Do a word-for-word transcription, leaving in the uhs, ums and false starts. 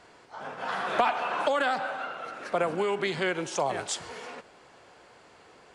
But, order, but it will be heard in silence. Yeah.